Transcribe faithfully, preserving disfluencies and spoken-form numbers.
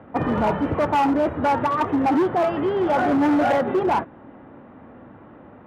जिसको कांग्रेस बर्दाश्त नहीं करेगी या जो मूल्य वृद्धि